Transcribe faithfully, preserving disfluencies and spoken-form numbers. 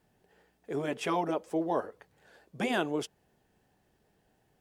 who had showed up for work. Ben was